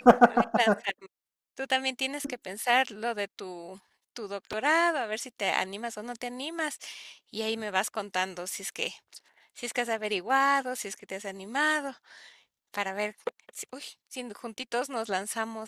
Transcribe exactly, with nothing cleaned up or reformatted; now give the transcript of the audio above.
Tú también tienes que pensar lo de tu, tu doctorado, a ver si te animas o no te animas. Y ahí me vas contando si es que, si es que has averiguado, si es que te has animado, para ver si, uy, si juntitos nos lanzamos